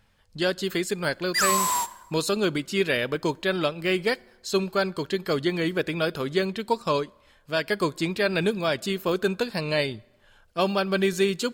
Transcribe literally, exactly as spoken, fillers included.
Do chi phí sinh hoạt leo thang, một số người bị chia rẽ bởi cuộc tranh luận gay gắt xung quanh cuộc trưng cầu dân ý về tiếng nói thổ dân trước Quốc hội và các cuộc chiến tranh ở nước ngoài chi phối tin tức hàng ngày. Ông Albanese chúc